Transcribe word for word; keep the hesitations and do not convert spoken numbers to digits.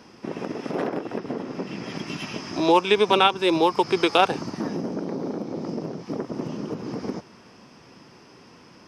मोरली भी बना दे, मोर टोपी बेकार है।